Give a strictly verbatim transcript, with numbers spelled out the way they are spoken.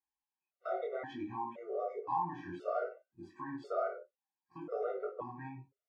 Actually, how on the strength side, click the link above me.